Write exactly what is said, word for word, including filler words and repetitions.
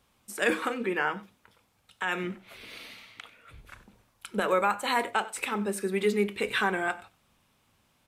So hungry now. Um, but we're about to head up to campus because we just need to pick Hannah up.